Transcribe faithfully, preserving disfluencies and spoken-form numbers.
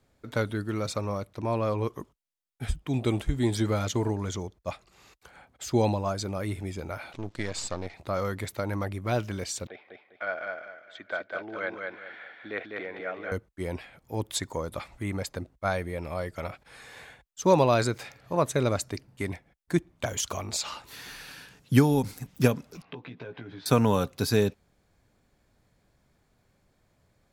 Täytyy kyllä sanoa, että mä olen ollut tuntenut hyvin syvää surullisuutta suomalaisena ihmisenä lukiessani, tai oikeastaan enemmänkin vältellessäni sitä, että luen lehtien ja lööppien otsikoita viimeisten päivien aikana. Suomalaiset ovat selvästikin kyttäyskansaa. Joo, ja toki täytyy siis sanoa, että se,